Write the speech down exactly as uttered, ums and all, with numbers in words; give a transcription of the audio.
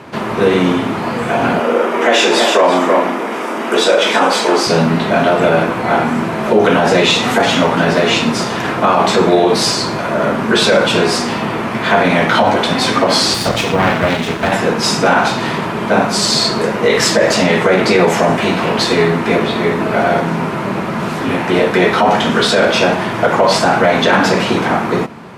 The uh, pressures from, from research councils and, and other um, organisations, professional organisations, are towards uh, researchers having a competence across such a wide range of methods that that's expecting a great deal from people to be able to um, you know, be, a, be a competent researcher across that range and to keep up with